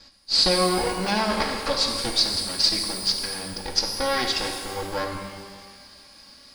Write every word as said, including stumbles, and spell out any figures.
So now I've got some flips into my sequence, and it's a very straightforward one.